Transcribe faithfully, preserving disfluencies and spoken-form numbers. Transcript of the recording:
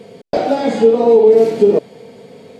National with